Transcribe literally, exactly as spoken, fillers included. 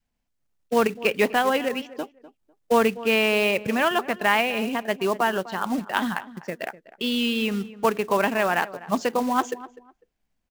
porque yo he estado ahí y lo he visto, porque primero lo que trae es atractivo para los chamos y tal, etcétera, y porque cobras re barato. No sé cómo hace,